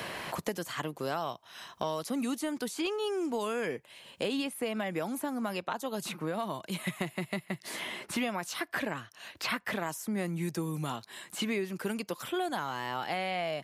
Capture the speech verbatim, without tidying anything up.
그때도 다르고요. 어, 전 요즘 또 싱잉볼 에이에스엠알 명상음악에 빠져가지고요. 집에 막 차크라, 차크라 수면 유도 음악. 집에 요즘 그런 게 또 흘러나와요. 예.